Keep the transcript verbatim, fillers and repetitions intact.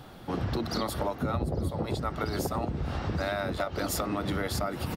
tudo que nós colocamos, principalmente na preleção, né, já pensando no adversário que